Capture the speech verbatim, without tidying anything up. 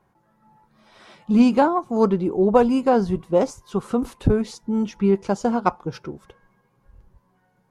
Liga wurde die Oberliga Südwest zur fünfthöchsten Spielklasse herabgestuft.